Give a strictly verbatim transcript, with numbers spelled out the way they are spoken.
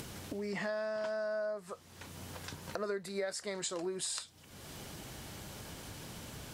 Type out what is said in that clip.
We have another D S game, just a loose